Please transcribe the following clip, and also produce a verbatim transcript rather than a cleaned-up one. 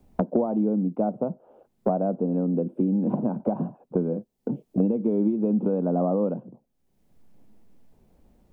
acuario en mi casa para tener un delfín acá. Entonces, tendría que vivir dentro de la lavadora.